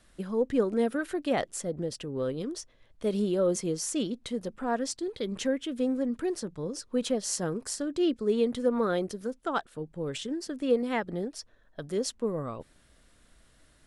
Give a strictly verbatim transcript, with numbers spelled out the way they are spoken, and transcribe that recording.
"I hope he'll never forget," said Mister Williams, "that he owes his seat to the Protestant and Church of England principles which have sunk so deeply into the minds of the thoughtful portions of the inhabitants of this borough."